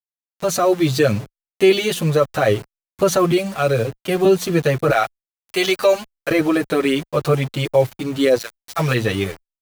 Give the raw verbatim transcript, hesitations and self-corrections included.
फोसाव बिजों, टेली सुंजाबथाय, फोसावदिं आरो cable सिबिथायफोरा telecom regulatory authority of इन्डियाजों सामलायजायो।